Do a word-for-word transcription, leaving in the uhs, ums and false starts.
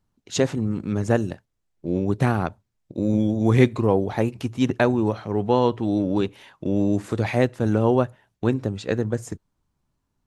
شاف المذلة وتعب وهجرة وحاجات كتير قوي وحروبات و... و... وفتوحات، فاللي هو وانت مش قادر بس